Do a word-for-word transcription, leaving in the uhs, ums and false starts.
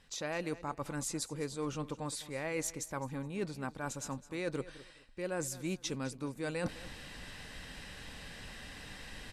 Shelley, o Papa Francisco rezou junto com os fiéis que estavam reunidos na Praça São Pedro pelas vítimas do violento